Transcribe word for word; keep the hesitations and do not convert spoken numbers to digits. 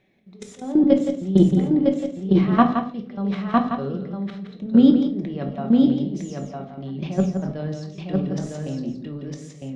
discern this need, this we have become capable to meet the above, meet the above need, help others, help the same, do the same.